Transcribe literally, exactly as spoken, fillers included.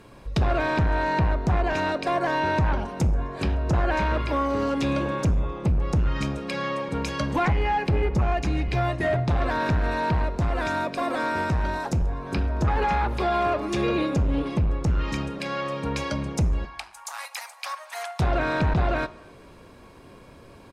Para, para, para, para for me. Why everybody can they para, para, para, para for me?